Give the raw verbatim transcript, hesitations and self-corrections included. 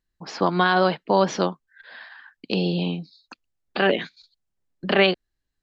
su amado esposo, eh, re-